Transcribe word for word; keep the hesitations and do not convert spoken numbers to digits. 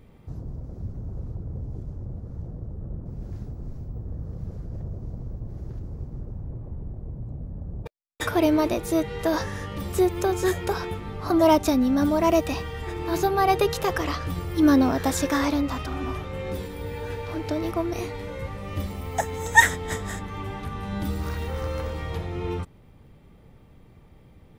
これまでずっとずっとずっとホムラちゃんに守られて望まれてきたから今の私があるんだと思う。本当にごめん。